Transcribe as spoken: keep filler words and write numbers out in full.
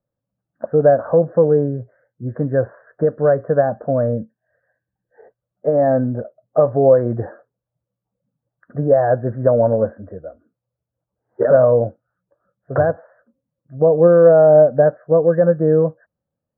so that hopefully you can just skip right to that point and avoid the ads if you don't want to listen to them. Yep. So, so that's what we're uh, that's what we're gonna do.